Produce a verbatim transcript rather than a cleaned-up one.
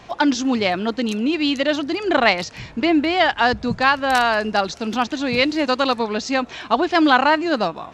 ens mullem, no tenim ni vidres, no tenim res. Ben bé a tocar dels nostres oients i de tota la població. Avui fem la ràdio de debò.